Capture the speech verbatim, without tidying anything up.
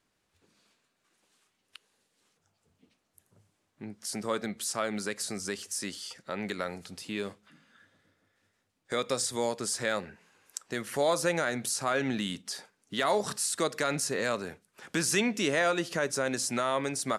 Und sind heute im Psalm sechsundsechzig angelangt. Und hier hört das Wort des Herrn. Dem Vorsänger ein Psalmlied. Jauchzt Gott ganze Erde. Besingt die Herrlichkeit seines Namens, macht